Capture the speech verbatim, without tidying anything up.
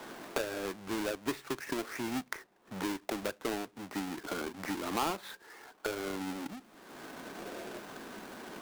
euh, de la destruction physique des combattants du, euh, du Hamas, euh,